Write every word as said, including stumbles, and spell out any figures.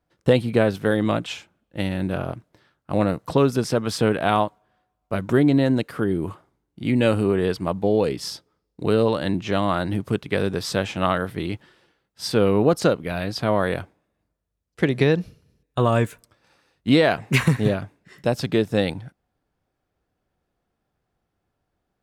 Thank you guys very much. And uh, I want to close this episode out by bringing in the crew. You know who it is, my boys, Will and John, who put together this sessionography. So what's up, guys? How are you? Pretty good. Alive. Yeah, yeah. That's a good thing.